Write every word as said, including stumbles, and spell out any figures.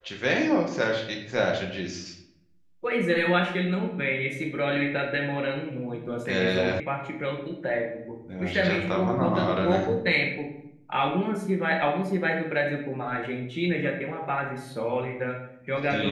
Te vem ou você acha, o que que você acha disso? Pois é, eu acho que ele não vem. Esse Broly está demorando muito. Assim, eles vão ter É, que partir para outro técnico, eu acho que já justamente tava por na conta do hora, pouco né? tempo. Algumas rivais, alguns rivais do Brasil, como a Argentina, já tem uma base sólida, Sim. jogadores